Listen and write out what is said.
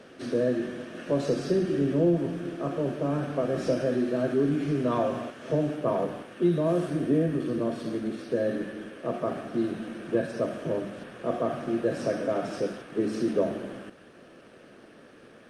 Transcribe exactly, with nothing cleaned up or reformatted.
possa sempre de novo apontar para essa realidade original, frontal. E nós vivemos o nosso ministério a partir desta fonte, a partir dessa graça, desse dom.